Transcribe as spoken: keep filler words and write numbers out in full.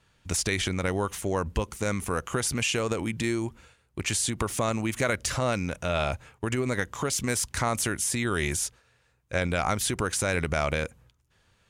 the station that I work for booked them for a Christmas show that we do, which is super fun. We've got a ton. Uh, we're doing like a Christmas concert series, and uh, I'm super excited about it.